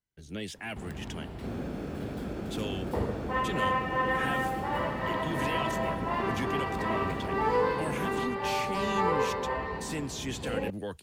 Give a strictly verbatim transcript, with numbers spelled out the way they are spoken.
It's a nice average time. So, you know, have you have a day off tomorrow? Would you get up at the morning time? Or have you changed since you started working?